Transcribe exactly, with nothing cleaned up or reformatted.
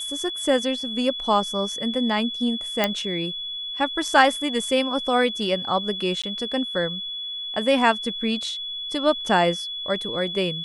the successors of the apostles in the nineteenth century have precisely the same authority and obligation to confirm as they have to preach, to baptize, or to ordain.